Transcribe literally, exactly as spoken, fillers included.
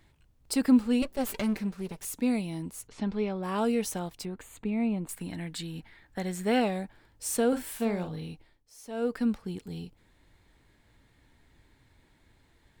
To complete this incomplete experience, simply allow yourself to experience the energy that is there so thoroughly, so completely.